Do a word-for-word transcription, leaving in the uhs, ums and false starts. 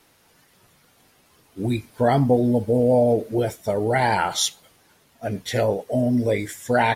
We crumble the ball with a rasp until only fractions remain.